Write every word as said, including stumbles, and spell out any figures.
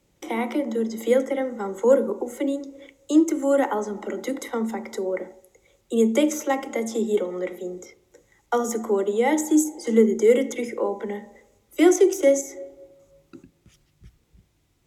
Kraken door de veelterm van vorige oefening in te voeren als een product van factoren, in het tekstvlak dat je hieronder vindt. Als de code juist is, zullen de deuren terug openen. Veel succes!